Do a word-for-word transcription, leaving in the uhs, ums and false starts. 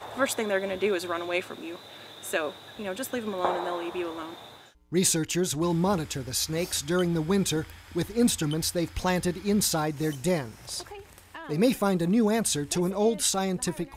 first thing they're going to do is run away from you. So, you know, just leave them alone and they'll leave you alone. Researchers will monitor the snakes during the winter with instruments they've planted inside their dens. Okay. Um, they may find a new answer to an old scientific